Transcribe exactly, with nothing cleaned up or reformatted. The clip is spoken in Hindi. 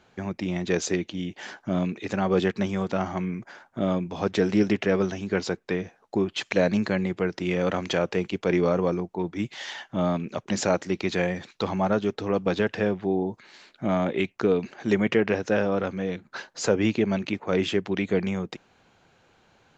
होती हैं, जैसे कि अम, इतना बजट नहीं होता, हम अ, बहुत जल्दी जल्दी ट्रैवल नहीं कर सकते, कुछ प्लानिंग करनी पड़ती है, और हम चाहते हैं कि परिवार वालों को भी अम, अपने साथ लेके जाएं। तो हमारा जो थोड़ा बजट है वो अ, एक लिमिटेड रहता है, और हमें सभी के मन की ख्वाहिशें पूरी करनी होती